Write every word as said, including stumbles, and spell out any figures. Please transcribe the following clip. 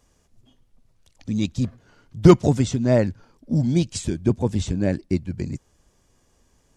une équipe de professionnels ou mix de professionnels et de bénévoles.